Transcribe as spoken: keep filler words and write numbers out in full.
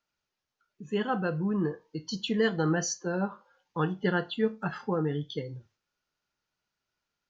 Vera Baboun est titulaire d'un master en littérature afro-américaine.